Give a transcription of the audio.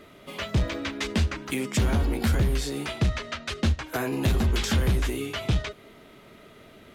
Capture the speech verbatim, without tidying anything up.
You drive me crazy, I never betray thee.